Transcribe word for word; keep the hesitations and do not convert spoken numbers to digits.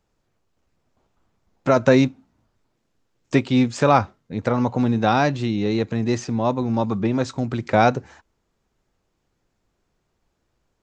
Pra daí ter que, sei lá, entrar numa comunidade e aí aprender esse MOBA, um MOBA bem mais complicado.